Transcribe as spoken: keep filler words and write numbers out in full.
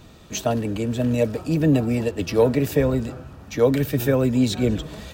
Outstanding games in there, but even the way that the geography, the geography fell of these games,